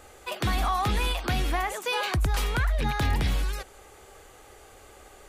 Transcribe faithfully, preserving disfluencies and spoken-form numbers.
My only, my bestie.